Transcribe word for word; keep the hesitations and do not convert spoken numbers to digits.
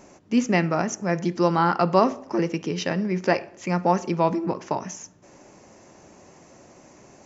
These members, who have diploma above qualification, reflect Singapore's evolving workforce.